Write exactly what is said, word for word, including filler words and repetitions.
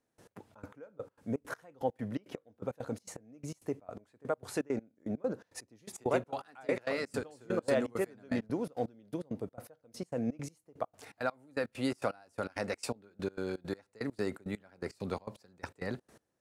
un club, mais très grand public. On ne peut pas faire comme si ça n'existait pas. Donc, ce n'était pas pour céder une, une mode, c'était juste pour, être, pour intégrer ce, dans ce, une ce réalité de deux mille douze. En deux mille douze, on ne peut pas faire comme si ça n'existait pas. Alors, vous appuyez sur la, sur la rédaction de, de, de R T L. Vous avez connu la rédaction d'Europe, celle d'R T L.